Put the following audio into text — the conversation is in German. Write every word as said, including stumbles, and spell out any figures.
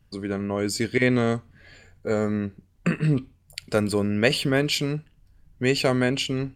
so wieder eine neue Sirene. Ähm, dann so ein Mech-Menschen, Mecha-Menschen,